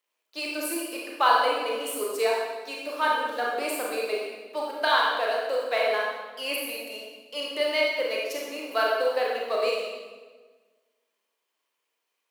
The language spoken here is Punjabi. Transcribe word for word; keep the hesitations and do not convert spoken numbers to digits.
ਕੀ ਤੁਸੀਂ ਇੱਕ ਪਲ ਲਈ ਨਹੀਂ ਸੋਚਿਆ ਕਿ ਤੁਹਾਨੂੰ ਲੰਬੇ ਸਮੇਂ ਲਈ ਭੁਗਤਾਨ ਕਰਨ ਤੋਂ ਪਹਿਲਾਂ ਏ ਸੀ ਟੀ ਇੰਟਰਨੈਟ ਕਨੈਕਸ਼ਨ ਦੀ ਵਰਤੋਂ ਕਰਨੀ ਪਵੇਗੀ?